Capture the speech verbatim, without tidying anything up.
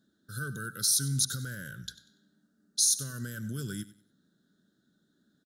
Herbert assumes command. Starman Willie